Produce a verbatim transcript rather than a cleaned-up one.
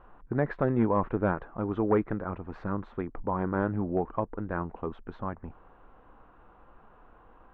The next I knew after that, I was awakened out of a sound sleep by a man who walked up and down close beside me.